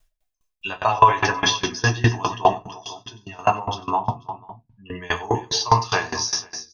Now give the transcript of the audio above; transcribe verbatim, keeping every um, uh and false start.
La parole est à Monsieur Xavier Breton pour soutenir l'amendement numéro cent treize.